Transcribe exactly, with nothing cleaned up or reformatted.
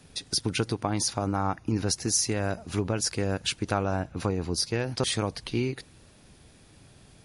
z budżetu państwa na inwestycje w lubelskie szpitale wojewódzkie to środki,